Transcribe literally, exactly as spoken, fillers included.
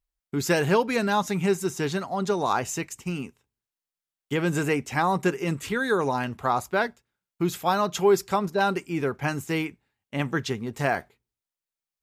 who said he'll be announcing his decision on July sixteenth. Givens is a talented interior line prospect whose final choice comes down to either Penn State and Virginia Tech.